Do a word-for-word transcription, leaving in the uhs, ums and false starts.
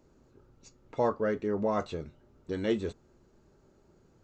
park right there watching. Then they just